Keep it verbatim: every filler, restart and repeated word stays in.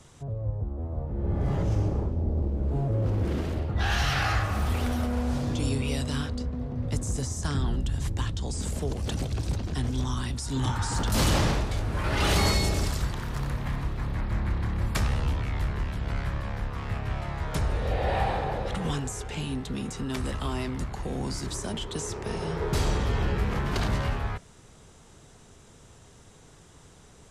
Do you hear that? It's the sound of battles fought and lives lost. It once pained me to know that I am the cause of such despair.